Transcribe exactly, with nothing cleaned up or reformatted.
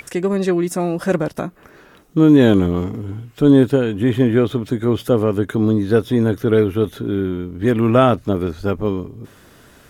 będzie ulicą Herberta. No nie no, to nie te dziesięć osób, tylko ustawa dekomunizacyjna, która już od y, wielu lat, nawet ta po,